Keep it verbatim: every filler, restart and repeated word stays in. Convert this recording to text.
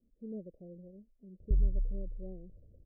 He never told her, and she had never cared to ask.